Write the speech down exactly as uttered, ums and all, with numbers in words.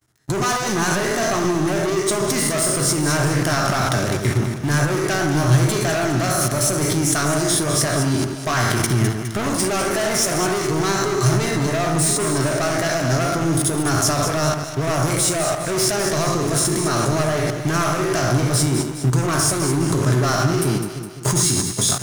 उहाँले नागरिकता पाउने उमेरले चौतीस वर्षपछि नागरिकता प्राप्त गरेकी हुन्। नागरिकता नभएकै कारण दस वर्षदेखि सामाजिक सुरक्षा पनि पाएकी थिएन। प्रमुख जिल्लाधिकारी शर्माले गुमाको घरमै लिएर मुस्कोट नगरपालिकाका नगर प्रमुख चोमना चापरा वडा अध्यक्ष र स्थानीय तहको उपस्थितिमा गुमालाई नागरिकता दिएपछि गुमासँग उनको परिवार निकै खुसी भएको छ।